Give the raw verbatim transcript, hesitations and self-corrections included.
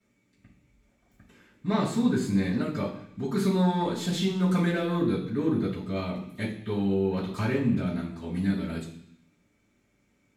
まあそうですね。なんか僕その写真のカメラロールだ、ロールだとか、えっと、あとカレンダーなんかを見ながら